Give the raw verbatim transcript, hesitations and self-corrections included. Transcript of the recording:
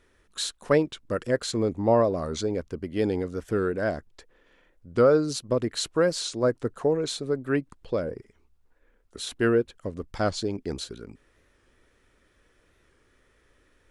quaint but excellent moralizing at the beginning of the third act, does but express, like the chorus of a Greek play, the spirit of the passing incident.